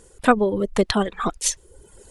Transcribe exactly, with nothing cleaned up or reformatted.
trouble with the toilet hots.